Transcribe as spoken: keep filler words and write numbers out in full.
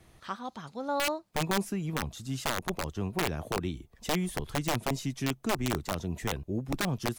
好好把握喽。本公司以往之绩效不保证未来获利，且与所推荐分析之个别有价证券无不当之